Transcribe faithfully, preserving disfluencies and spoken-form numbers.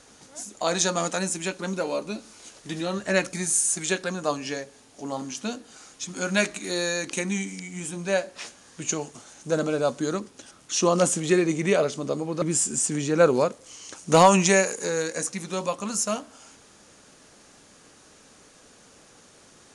Ayrıca Mehmet Ali'nin sivilce kremi de vardı. Dünyanın en etkili sivilce kremi de daha önce kullanılmıştı. Şimdi örnek e, kendi yüzümde birçok denemeler yapıyorum. Şu anda sivilceyle ilgili araştırmalarımda burada bir sivilceler var. Daha önce e, eski videoya bakılırsa